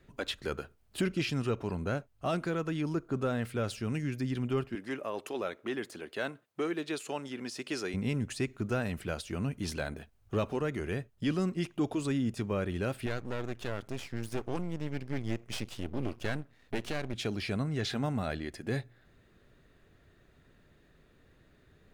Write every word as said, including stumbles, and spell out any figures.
açıkladı. Türk İş'in raporunda Ankara'da yıllık gıda enflasyonu yüzde yirmi dört virgül altı olarak belirtilirken böylece son yirmi sekiz ayın en yüksek gıda enflasyonu izlendi. Rapora göre yılın ilk dokuz ayı itibarıyla fiyatlardaki artış yüzde on yedi virgül yetmiş ikiyi bulurken bekar bir çalışanın yaşama maliyeti de